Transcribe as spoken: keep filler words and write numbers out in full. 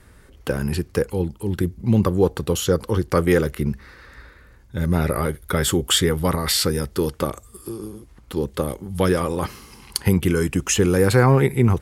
niin sitten oltiin monta vuotta tuossa ja osittain vieläkin määräaikaisuuksien varassa ja tuota, tuota, vajaalla henkilöityksellä. Ja se on